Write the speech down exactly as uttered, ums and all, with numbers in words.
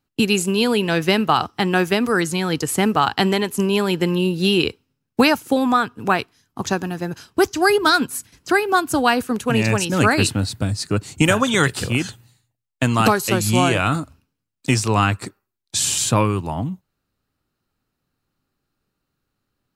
it is nearly November and November is nearly December and then it's nearly the new year. We are four months, wait, October, November. We're three months, three months away from twenty twenty-three. Yeah, it's nearly Christmas, basically. You know, That's when you're ridiculous. a kid and like so a slow. year is like so long.